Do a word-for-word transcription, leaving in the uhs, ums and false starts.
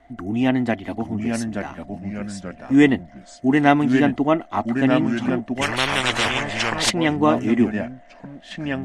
논의하는 자리라고 공개했습니다. 유엔은 올해 남은 기간 동안 아프간인 백만 명에 대한 식량과 의료,